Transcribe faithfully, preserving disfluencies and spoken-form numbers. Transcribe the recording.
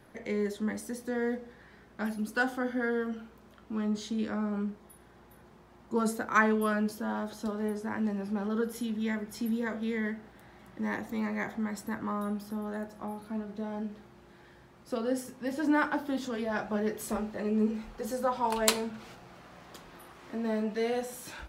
Is for my sister. I got some stuff for her when she um goes to Iowa and stuff. So there's that, and then there's my little T V. I have a T V out here, and that thing I got from my stepmom. So that's all kind of done. So this this is not official yet, but it's something. And this is the hallway, and then this